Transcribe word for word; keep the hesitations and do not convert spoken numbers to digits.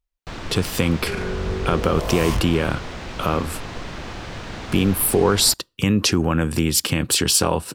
to think about the idea of being forced into one of these camps yourself